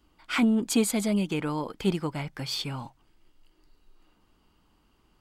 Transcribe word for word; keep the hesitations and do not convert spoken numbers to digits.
한 제사장에게로 데리고 갈 것이요